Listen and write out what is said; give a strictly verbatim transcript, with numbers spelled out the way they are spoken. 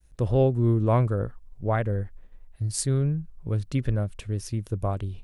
The hole grew longer, wider, and soon was deep enough to receive the body.